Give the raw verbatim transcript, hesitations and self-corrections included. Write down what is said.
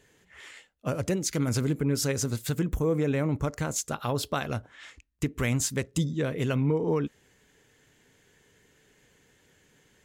Og, og den skal man selvfølgelig benytte sig af. Så selvfølgelig prøver vi at lave nogle podcasts, der afspejler det brands værdier eller mål.